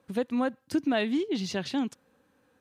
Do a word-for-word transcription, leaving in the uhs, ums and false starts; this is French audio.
En fait, moi, toute ma vie, j'ai cherché un truc